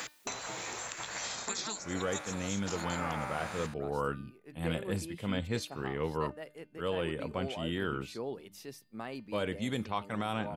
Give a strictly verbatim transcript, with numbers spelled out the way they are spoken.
We write the name of the winner on the back of the board, and it has become a history over really a bunch of years. But if you've been talking about it,